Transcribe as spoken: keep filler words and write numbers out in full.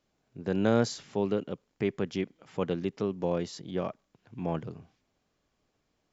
the nurse folded a paper jib for the little boy's yacht model